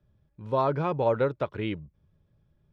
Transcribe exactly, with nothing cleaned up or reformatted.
Wagah border تقریب